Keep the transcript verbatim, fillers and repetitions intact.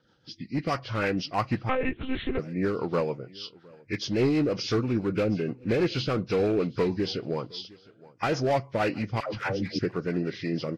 The Epoch Times occupied a position of near irrelevance. Its name, absurdly redundant, managed to sound dull and bogus at once. I've walked by Epoch Times newspaper vending machines on